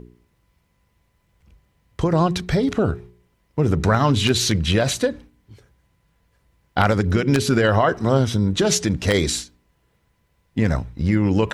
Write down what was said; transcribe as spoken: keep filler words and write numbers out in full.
put onto paper. What, did the Browns just suggest it? Out of the goodness of their heart? Listen, just in case, you know, you look